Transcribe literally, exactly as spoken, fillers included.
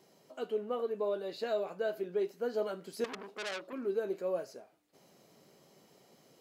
المغرب والعشاء وحدها في البيت تجهر أم تسر بالقراءة، كل ذلك واسع.